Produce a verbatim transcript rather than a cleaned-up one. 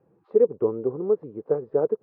صرف دۄن دۄہن منٛز ییٖژاہ زیادٕ